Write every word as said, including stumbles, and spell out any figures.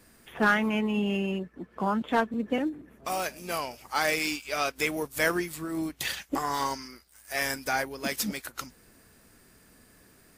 sign any contract with them? Uh, no. I uh, they were very rude, um, and I would like to make a complaint.